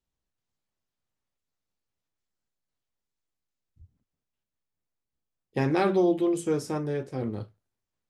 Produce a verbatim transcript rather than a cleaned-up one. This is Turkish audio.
Yani nerede olduğunu söylesen de yeterli.